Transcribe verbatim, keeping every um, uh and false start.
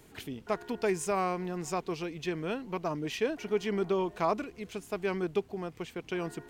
krwi. Tak tutaj w zamian za to, że idziemy, badamy się, przychodzimy do kadr i przedstawiamy dokument poświadczający